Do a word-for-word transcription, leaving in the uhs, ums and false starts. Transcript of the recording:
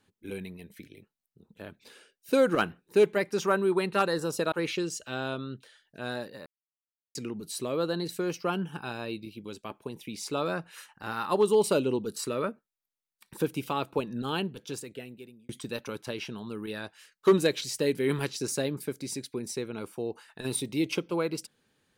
learning and feeling. Okay. Third run, third practice run, we went out, as I said, our pressures, um, uh, a little bit slower than his first run. Uh, he, he was about zero point three slower. Uh, I was also a little bit slower, fifty-five point nine, but just again getting used to that rotation on the rear. Coombs actually stayed very much the same, fifty-six point seven oh four, and then Sudhir chipped away this